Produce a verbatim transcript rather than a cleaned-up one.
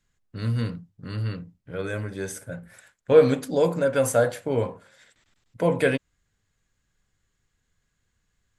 Uhum, uhum. Eu lembro disso, cara. Pô, é muito louco, né? Pensar, tipo, pô, porque a gente.